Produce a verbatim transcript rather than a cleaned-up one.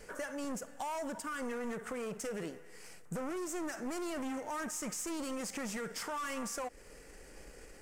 That means all the time you're in your creativity. The reason that many of you aren't succeeding is because you're trying so